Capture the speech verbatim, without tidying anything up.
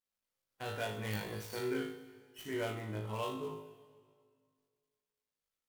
Eltelt néhány esztendő, és mivel minden halandó,